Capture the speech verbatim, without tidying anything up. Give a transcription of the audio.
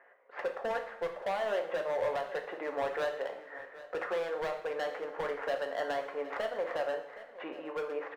supports requiring General Electric to do more dredging. Between roughly nineteen forty-seven and nineteen seventy-seven, G E released